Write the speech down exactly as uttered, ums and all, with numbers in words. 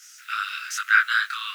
สัปดาห์หน้าก็